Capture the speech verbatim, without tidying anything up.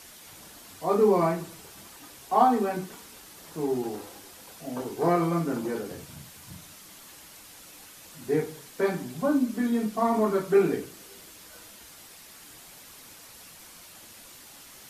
Otherwise, I went to uh, Royal London the other day. They spent one billion pounds on that building.